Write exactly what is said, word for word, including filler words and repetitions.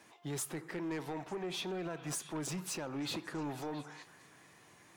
este când ne vom pune și noi la dispoziția Lui și când vom